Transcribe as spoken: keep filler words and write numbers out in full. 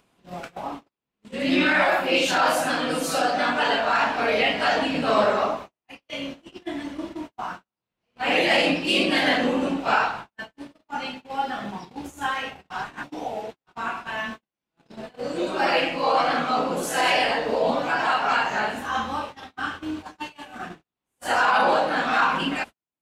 Junior officials ng lungsod ng Calapan Oriental Mindoro ay taimtim na nanunumpa ay taimtim na nanunumpa natuto pa rin ko ng mahusay at buong kapatan natuto pa rin ko ng mahusay at buong katapatan sa abot ng aking kakayahan sa abot ng aking